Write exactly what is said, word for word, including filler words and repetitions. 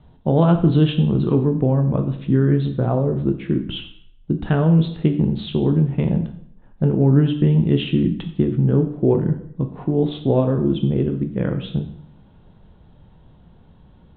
All opposition was overborne by the furious valor of the troops. The town was taken sword in hand, and orders being issued to give no quarter, a cruel slaughter was made of the garrison.